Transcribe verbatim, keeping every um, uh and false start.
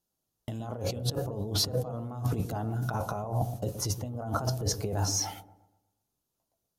En la región se produce palma africana, cacao, existen granjas pesqueras.